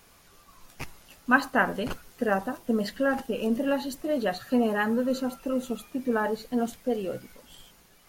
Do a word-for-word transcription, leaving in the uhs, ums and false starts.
Más tarde, trata de mezclarse entre las estrellas generando desastrosos titulares en los periódicos.